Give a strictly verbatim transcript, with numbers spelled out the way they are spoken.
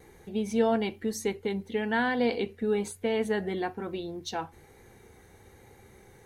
Divisione più settentrionale e più estesa della provincia.